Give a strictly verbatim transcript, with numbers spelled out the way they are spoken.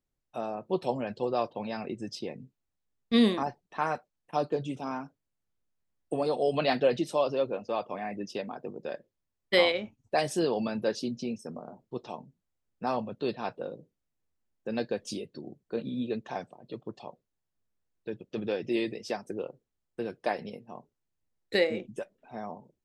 呃不同人偷到同样的一支签，嗯，他他他会根据他，我们有我们两个人去抽的时候，有可能抽到同样一支签嘛，对不对？对。哦、但是我们的心境什么不同，然后我们对他的的那个解读跟意义跟看法就不同，对对不对？这有点像这个这个概念哈、哦。对。还有